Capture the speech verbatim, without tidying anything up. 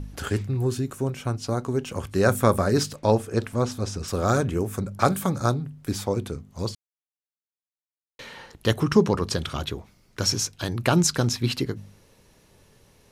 dritten Musikwunsch Hantzakowitsch, auch der verweist auf etwas, was das Radio von Anfang an bis heute aus. Der Kulturproduzent Radio, das ist ein ganz, ganz wichtiger